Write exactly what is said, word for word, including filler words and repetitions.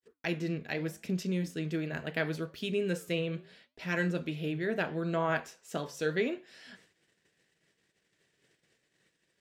I didn't, I was continuously doing that. Like I was repeating the same patterns of behavior that were not self-serving.